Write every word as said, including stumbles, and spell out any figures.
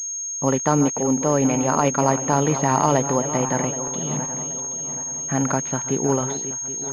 Oli tammikuun toinen ja aika laittaa lisää aletuotteita rekkiin. Hän katsahti ulos.